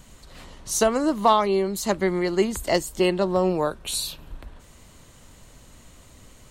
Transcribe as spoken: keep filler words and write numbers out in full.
Some of the volumes have been released as standalone works.